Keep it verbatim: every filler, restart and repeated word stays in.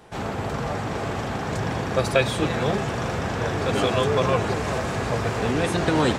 Asta e sud, nu? Să sunăm pe nord. Noi suntem aici.